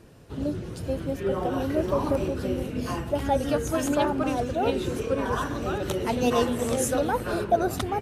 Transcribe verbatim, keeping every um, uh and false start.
Несколько минут уже будем проходить. Я просто порежешь, порежешь. А мне не буду снимать. Я буду снимать.